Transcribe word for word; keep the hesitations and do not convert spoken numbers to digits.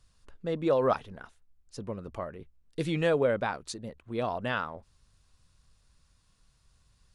may be all right enough," said one of the party, "if you know whereabouts in it we are now."